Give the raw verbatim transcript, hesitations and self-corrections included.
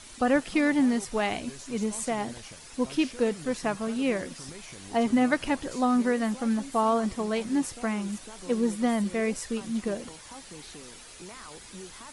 Butter cured in this way, it is said, will keep good for several years. I have never kept it longer than from the fall until late in the spring. It was then very sweet and good.